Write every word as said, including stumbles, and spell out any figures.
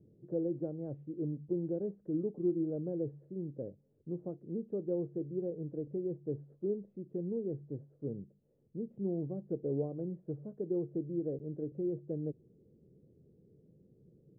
că legea mea și îmi pângăresc lucrurile mele sfinte, nu fac nicio deosebire între ce este sfânt și ce nu este sfânt, nici nu învață pe oameni să facă deosebire între ce este necurmat